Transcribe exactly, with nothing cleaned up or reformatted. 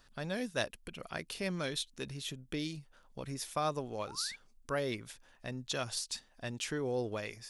I know that, but I care most that he should be what his father was, brave and just and true always.